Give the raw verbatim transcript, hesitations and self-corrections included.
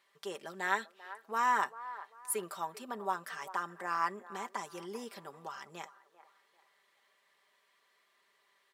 สังเกตแล้วนะว่าสิ่งของที่มันวางขายตามร้านแม้แต่เยลลี่ขนมหวานเนี่ย